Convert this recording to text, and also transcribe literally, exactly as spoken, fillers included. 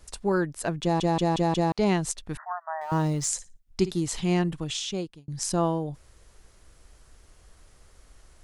Words of ja ja ja ja ja danced before my eyes. Dickie's hand was shaking so.